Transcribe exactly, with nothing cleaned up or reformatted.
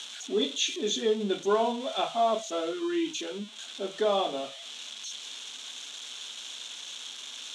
which is in the Brong Ahafo region of Ghana.